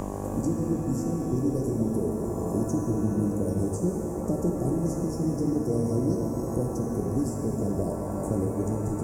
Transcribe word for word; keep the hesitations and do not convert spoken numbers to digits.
যেভাবে বিশাল বেড়িবাঁধের মতো প্রচুর পরিমাণ মিল করা হয়েছে তাতে পানি নিষ্কাশনের জন্য দেওয়া হয়নি পর্যাপ্ত ব্রিজ ও কালভার্ট, ফলে ওজন থেকে